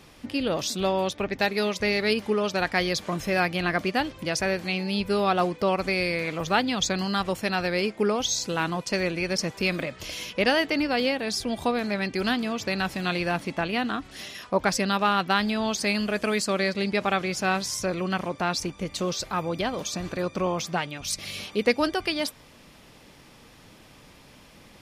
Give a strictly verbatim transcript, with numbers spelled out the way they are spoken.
Tranquilos, los propietarios de vehículos de la calle Espronceda aquí en la capital. Ya se ha detenido al autor de los daños en una docena de vehículos la noche del diez de septiembre. Era detenido ayer, es un joven de veintiún años de nacionalidad italiana. Ocasionaba daños en retrovisores, limpiaparabrisas, lunas rotas y techos abollados, entre otros daños. Y te cuento que ya está